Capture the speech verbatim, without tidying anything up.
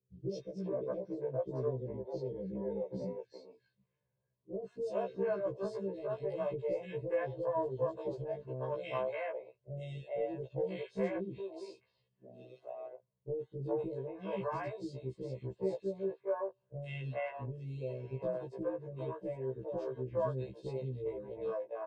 Certainly I know this is something like a basketball football thing for Tony and Hammy. And for the past two weeks, we've talked to Nico Ryan, see for San Francisco, and the defensive coordinator for the Chargers, James Hayden right now.